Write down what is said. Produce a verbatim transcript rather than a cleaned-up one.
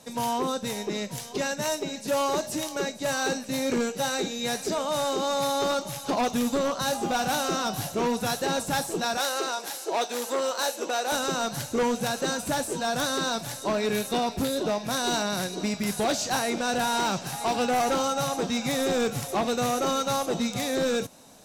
Madeni gene nicatime geldir qayyacan Aduvu ezberem rozada seslerem Aduvu ezberem rozada seslerem Ayrı kapıda men bibi baş eğmerem Ağlaran am digir, ağlaran am digir